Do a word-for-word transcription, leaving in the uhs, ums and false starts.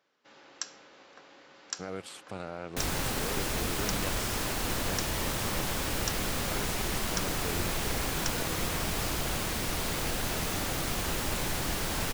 A ver, para los